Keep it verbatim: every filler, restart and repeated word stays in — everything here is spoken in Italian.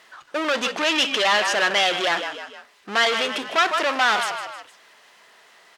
uno di quelli che alza la media, ma il ventiquattro marzo